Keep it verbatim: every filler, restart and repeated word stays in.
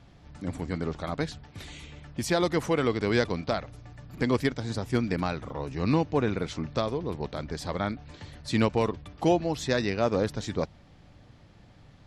en función de los canapés. Y sea lo que fuere lo que te voy a contar, tengo cierta sensación de mal rollo, no por el resultado, los votantes sabrán, sino por cómo se ha llegado a esta situación.